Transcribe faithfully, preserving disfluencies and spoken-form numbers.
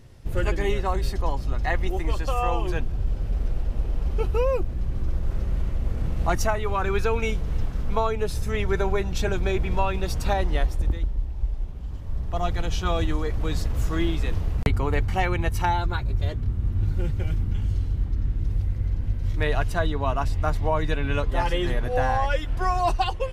Look at these icicles, look, everything's just frozen. I tell you what, it was only minus three with a wind chill of maybe minus ten yesterday. But I gotta show you, it was freezing. There you go, they're ploughing the tarmac again. Mate, I tell you what, that's that's wider than it looked yesterday in the day. That is wide, bro!